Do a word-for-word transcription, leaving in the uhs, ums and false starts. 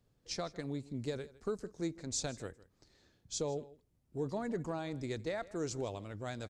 chuck and we can get it perfectly concentric. So we're going to grind the adapter as well. I'm going to grind the